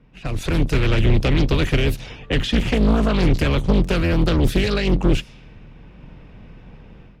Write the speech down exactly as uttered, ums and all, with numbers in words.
al frente del Ayuntamiento de Jerez, exige nuevamente a la Junta de Andalucía la inclusión